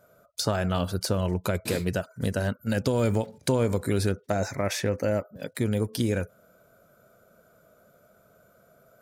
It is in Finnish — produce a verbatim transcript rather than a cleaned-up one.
sainaus, että se on ollut kaikkea, mitä, mitä ne toivo, toivo kyllä sieltä pass rushilta ja, ja kyllä niinku kiire